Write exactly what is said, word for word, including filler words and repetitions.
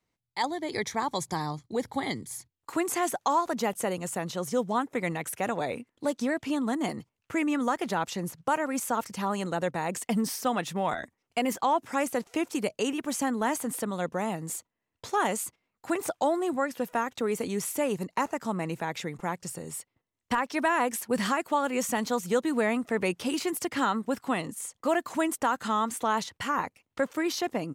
Elevate your travel style with Quince. Quince has all the jet-setting essentials you'll want for your next getaway, like European linen, premium luggage options, buttery soft Italian leather bags, and so much more. And is all priced at fifty to eighty percent less than similar brands. Plus, Quince only works with factories that use safe and ethical manufacturing practices. Pack your bags with high-quality essentials you'll be wearing for vacations to come with Quince. Go to quince.com slash pack for free shipping